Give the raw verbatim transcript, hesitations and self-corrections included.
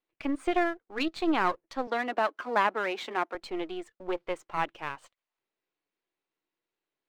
consider reaching out to learn about collaboration opportunities with this podcast.